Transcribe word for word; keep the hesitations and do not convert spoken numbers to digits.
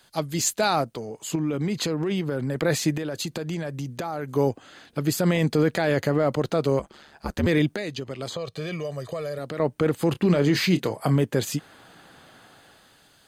avvistato sul Mitchell River nei pressi della cittadina di Dargo. L'avvistamento del kayak aveva portato a temere il peggio per la sorte dell'uomo, il quale era però per fortuna riuscito a mettersi